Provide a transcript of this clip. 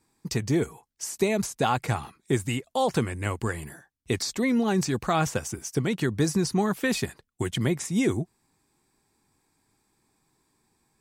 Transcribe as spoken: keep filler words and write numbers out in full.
to do. Stamps dot com is the ultimate no-brainer. It streamlines your processes to make your business more efficient, which makes you